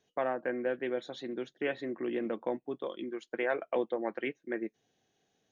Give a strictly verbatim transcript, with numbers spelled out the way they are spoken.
para atender diversas industrias incluyendo cómputo, industrial, automotriz, medicina.